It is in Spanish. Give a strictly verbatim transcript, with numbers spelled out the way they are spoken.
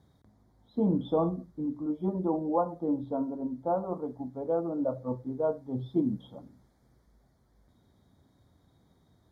Simpson, incluyendo un guante ensangrentado recuperado en la propiedad de Simpson.